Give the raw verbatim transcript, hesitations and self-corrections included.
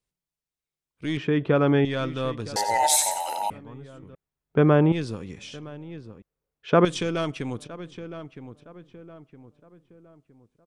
ریشه کلمه یلدا به به معنی زایش. شب چهلم که مطرب